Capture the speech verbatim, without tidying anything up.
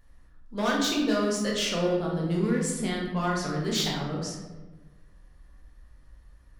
launching those that shoaled on the numerous sandbars or in the shallows,